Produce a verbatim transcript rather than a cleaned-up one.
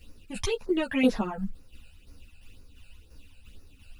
You've taken no great harm.